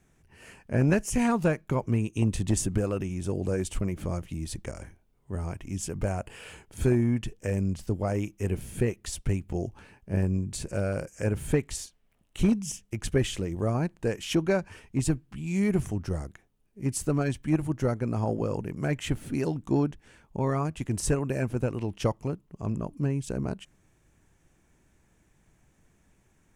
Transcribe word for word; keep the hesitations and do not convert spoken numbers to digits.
And that's how that got me into disabilities all those twenty-five years ago, right? Is about food and the way it affects people, and uh, it affects kids especially, right? That sugar is a beautiful drug. It's the most beautiful drug in the whole world. It makes you feel good, all right? You can settle down for that little chocolate. I'm not me so much.